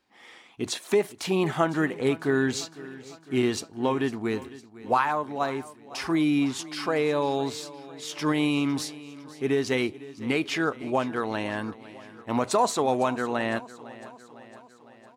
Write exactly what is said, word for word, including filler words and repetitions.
Its fifteen hundred acres is loaded with wildlife, trees, trails, streams. It is a nature wonderland. And what's also a wonderland